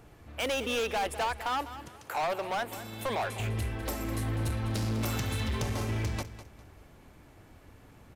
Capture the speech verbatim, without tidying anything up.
N A D A Guides dot com, Car of the Month for March.